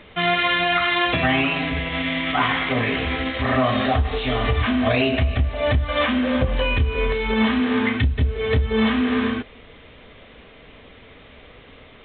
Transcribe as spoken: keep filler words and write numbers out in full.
Rain Factory Production Wait.